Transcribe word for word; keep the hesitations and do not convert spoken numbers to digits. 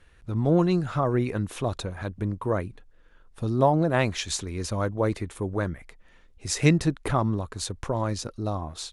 The morning hurry and flutter had been great, for long and anxiously as I had waited for Wemmick, his hint had come like a surprise at last.